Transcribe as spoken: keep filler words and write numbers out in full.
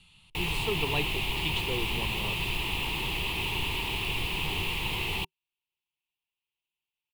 It's so delightful to teach those one love.